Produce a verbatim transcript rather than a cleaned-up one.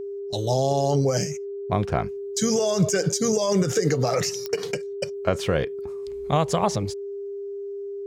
A long way. Long time. Too long to too long to think about. That's right. Oh, that's awesome.